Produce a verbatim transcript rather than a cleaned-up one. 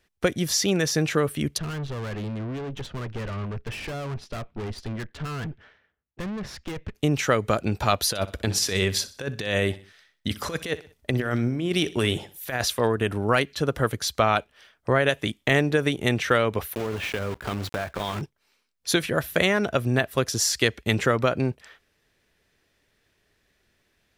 But you've seen this intro a few times already, and you really just want to get on with the show and stop wasting your time. Then the skip intro button pops up and saves the day. You click it, and you're immediately fast-forwarded right to the perfect spot, right at the end of the intro before the show comes back on. So if you're a fan of Netflix's skip intro button,